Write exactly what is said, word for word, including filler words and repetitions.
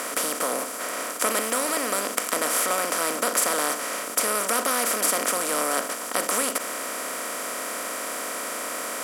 people, from a Norman monk and a Florentine bookseller to a rabbi from Central Europe, a Greek